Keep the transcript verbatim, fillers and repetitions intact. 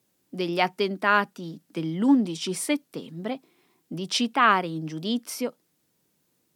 degli attentati dell'undici settembre di citare in giudizio